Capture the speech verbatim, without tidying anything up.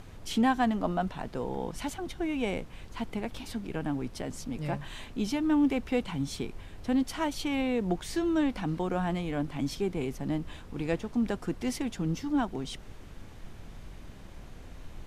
지나가는 것만 봐도 사상 초유의 사태가 계속 일어나고 있지 않습니까? 네. 이재명 대표의 단식, 저는 사실 목숨을 담보로 하는 이런 단식에 대해서는 우리가 조금 더 그 뜻을 존중하고 싶